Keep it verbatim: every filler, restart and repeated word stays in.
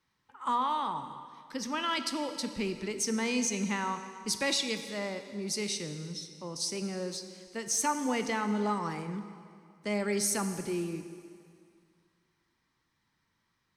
Ah, because when I talk to people, it's amazing how, especially if they're musicians or singers, that somewhere down the line there is somebody